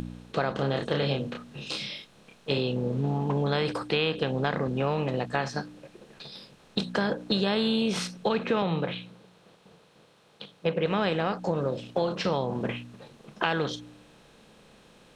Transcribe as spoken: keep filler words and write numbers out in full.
para ponerte el ejemplo, en una discoteca, en una reunión, en la casa, y, y hay ocho hombres. Mi prima bailaba con los ocho hombres, a los